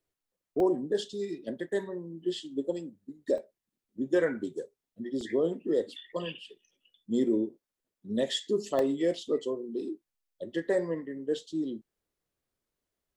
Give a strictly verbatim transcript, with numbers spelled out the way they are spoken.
whole industry, entertainment industry is becoming bigger, bigger and bigger, and it is going to exponential. Meeru next to five years lo chudandi, entertainment industry will